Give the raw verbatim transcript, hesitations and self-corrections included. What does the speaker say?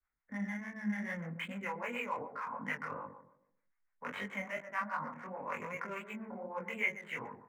嗯，啤酒我也有考那个，我之前在香港做，有一个英国烈酒